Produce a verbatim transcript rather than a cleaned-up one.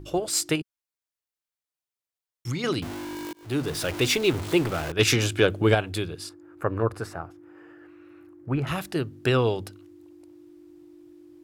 whole state really do this. Like, they shouldn't even think about it. They should just be like, we got to do this from north to south. We have to build